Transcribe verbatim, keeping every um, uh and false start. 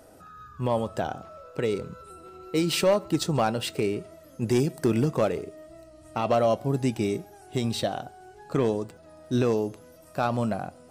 মমতা, প্রেম এই সব কিছু মানুষকে দেবতুল্য করে। আবার অপরদিকে হিংসা, ক্রোধ, লোভ, কামনা